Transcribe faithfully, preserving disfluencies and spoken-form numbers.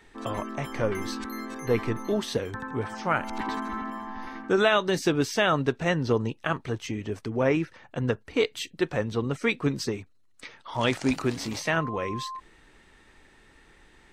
are echoes. They can also refract. The loudness of a sound depends on the amplitude of the wave, and the pitch depends on the frequency. High-frequency sound waves